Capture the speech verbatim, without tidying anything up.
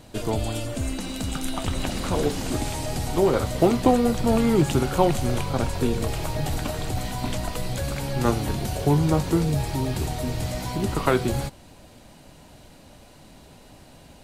と思います。カオス。どうやら混沌の意味するカオスから来ているのですね。なんでもこんな風に書かれています。